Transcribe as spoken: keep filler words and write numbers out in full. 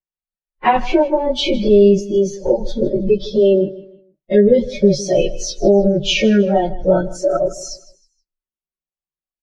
After one or two days, these ultimately became erythrocytes, or mature red blood cells.